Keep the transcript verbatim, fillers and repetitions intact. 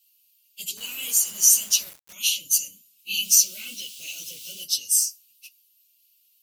It lies in the center of Washington, being surrounded by other villages.